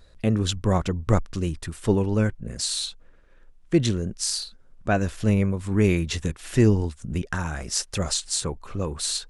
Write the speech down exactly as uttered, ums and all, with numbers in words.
and was brought abruptly to full alertness, vigilance, by the flame of rage that filled the eyes thrust so close,